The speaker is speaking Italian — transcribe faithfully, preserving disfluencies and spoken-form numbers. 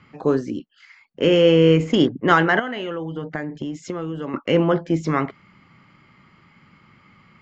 così. E sì, no, il marrone io lo uso tantissimo, lo uso e moltissimo anche